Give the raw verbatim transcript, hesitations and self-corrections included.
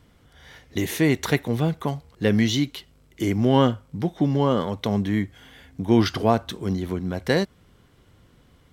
L'effet est très convaincant. La musique est moins, beaucoup moins entendue gauche-droite au niveau de ma tête.